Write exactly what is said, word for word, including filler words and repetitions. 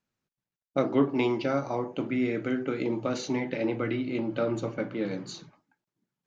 A good ninja ought to be able to impersonate anybody in terms of appearance.